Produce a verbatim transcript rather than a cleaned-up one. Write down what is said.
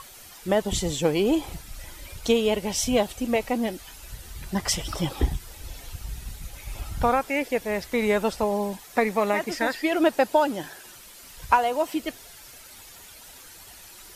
με έδωσε ζωή και η εργασία αυτή με έκανε να ξεχνιέμαι. Τώρα τι έχετε σπίτι εδώ στο περιβολάκι σας? Κάτι το σπίρουμε πεπόνια, αλλά εγώ φύτε